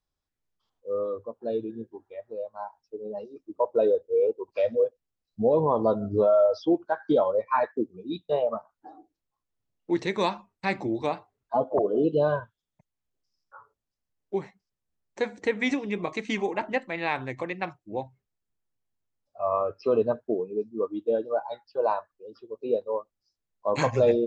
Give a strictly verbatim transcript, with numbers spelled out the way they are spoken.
Ờ, có play đương nhiên tốn kém rồi em à, cho nên ấy thì có play ở thế tốn kém mỗi mỗi một lần vừa sút các kiểu đấy hai củ là ít nha em ạ. Ui thế cơ á? Hai củ cơ á? Hai củ là ít nha. Ui thế, thế ví dụ như mà cái phi vụ đắt nhất mà anh làm này có đến năm củ không? Ờ, chưa đến năm củ như bên vừa video, nhưng mà anh chưa làm thì anh chưa có tiền thôi. Còn có play